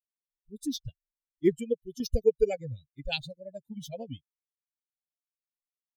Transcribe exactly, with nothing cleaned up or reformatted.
প্রচেষ্টা, এর জন্য প্রচেষ্টা করতে লাগে না, এটা আশা করাটা খুবই স্বাভাবিক।